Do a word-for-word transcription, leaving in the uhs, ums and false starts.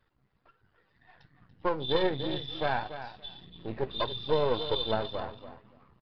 From where we sat, we could observe the plaza.